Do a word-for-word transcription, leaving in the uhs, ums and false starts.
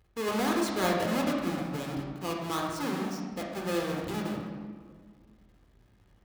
He will now describe another kind of wind called monsoons that prevail in England.